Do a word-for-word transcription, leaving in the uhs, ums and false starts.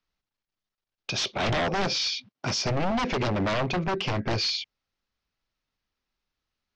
Despite all this, a significant amount of the campus